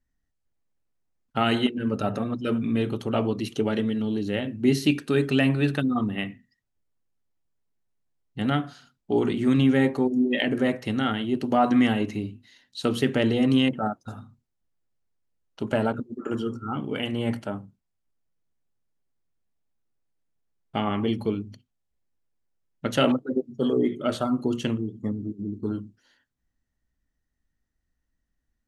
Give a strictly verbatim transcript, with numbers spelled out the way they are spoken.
हाँ, ये मैं बताता हूँ, मतलब मेरे को थोड़ा बहुत इसके बारे में नॉलेज है। बेसिक तो एक लैंग्वेज का नाम है है ना। और यूनिवैक और ये एडवैक थे ना, ये तो बाद में आए थे। सबसे पहले एनिएक आया था। तो पहला कंप्यूटर जो था वो एनिएक था। हाँ बिल्कुल। अच्छा, मतलब चलो एक आसान क्वेश्चन पूछते हैं, बिल्कुल।